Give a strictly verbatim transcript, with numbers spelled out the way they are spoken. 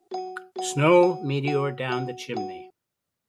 Snow meteor down the chimney.